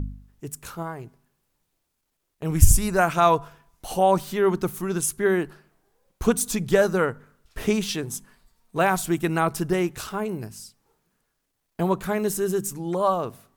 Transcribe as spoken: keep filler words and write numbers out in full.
It's kind. And we see that how Paul here with the fruit of the Spirit puts together patience last week and now today kindness. And what kindness is, it's love.